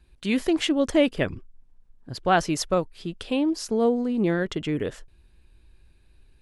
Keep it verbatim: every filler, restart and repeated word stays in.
Do you think she will take him?" As Blasey spoke, he came slowly nearer to Judith.